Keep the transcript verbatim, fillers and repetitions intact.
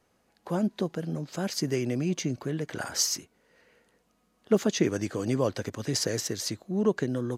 quanto per non farsi dei nemici in quelle classi. Lo faceva, dico, ogni volta che potesse essere sicuro che non lo